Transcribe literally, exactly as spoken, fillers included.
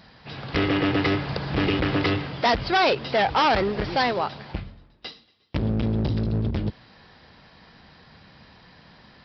That's right, they're on the sidewalk.